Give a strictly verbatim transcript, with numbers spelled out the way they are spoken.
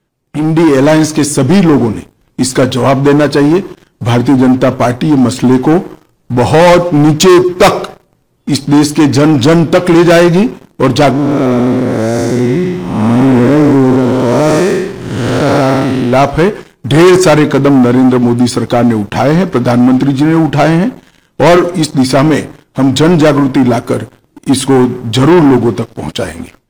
INDI alliance के सभी लोगों ने इसका जवाब देना चाहिए। भारतीय जनता पार्टी ये मसले को बहुत नीचे तक, इस देश के जन जन तक ले जाएगी और जाग लाभ है। ढेर सारे कदम नरेंद्र मोदी सरकार ने उठाए हैं, प्रधानमंत्री जी ने उठाए हैं और इस दिशा में हम जन जागृति लाकर इसको जरूर लोगों तक पहुंचाएंगे।